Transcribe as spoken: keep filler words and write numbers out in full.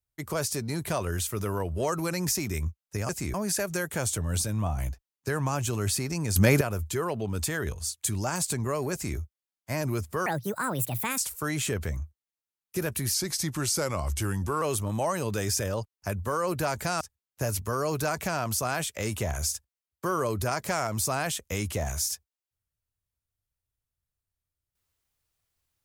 Requested new colors for their award-winning seating, they always have their customers in mind. Their modular seating is made out of durable materials to last and grow with you. And with Burrow, you always get fast, free shipping. Get up to sixty percent off during Burrow's Memorial Day sale at burrow dot com. That's burrow dot com slash ACAST. burrow dot com slash ACAST.